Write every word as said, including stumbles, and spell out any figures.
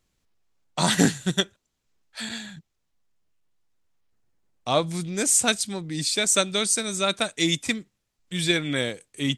Abi bu ne saçma bir iş ya. Sen dört sene zaten eğitim üzerine eğitim